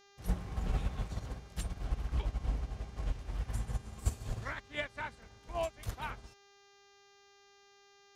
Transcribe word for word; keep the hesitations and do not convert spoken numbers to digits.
Track the assassin! Closing fast!